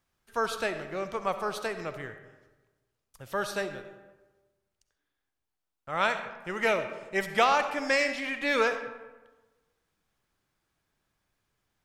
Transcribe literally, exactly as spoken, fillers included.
First statement. Go ahead and put my first statement up here. The first statement. All right? Here we go. If God commands you to do it,